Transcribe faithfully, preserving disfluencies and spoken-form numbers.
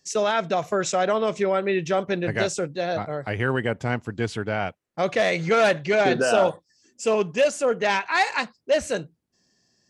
still have Duffer, so I don't know if you want me to jump into got, this or that. Or... I hear we got time for this or that. Okay, good, good. So, so this or that. I, I listen.